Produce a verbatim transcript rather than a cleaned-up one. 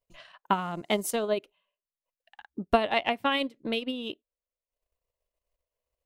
Um, and so like, but I, I find maybe